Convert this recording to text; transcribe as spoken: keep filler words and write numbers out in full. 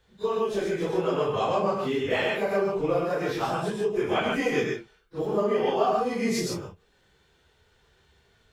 কর্মচারী যখন আমার বাবা মাকে ব্যাংক অ্যাকাউন্ট খোলার কাজে সাহায্য করতে বাড়ি দিয়ে যেতেন, তখন আমি অবাক হয়ে গিয়েছিলাম।